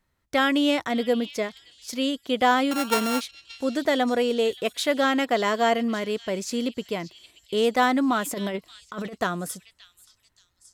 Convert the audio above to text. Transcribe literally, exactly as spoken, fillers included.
ഇട്ടാണിയെ അനുഗമിച്ച ശ്രീ കിടായുരു ഗണേഷ് പുതുതലമുറയിലെ യക്ഷഗാന കലാകാരന്മാരെ പരിശീലിപ്പിക്കാൻ ഏതാനും മാസങ്ങൾ അവിടെ താമസിച്ചു.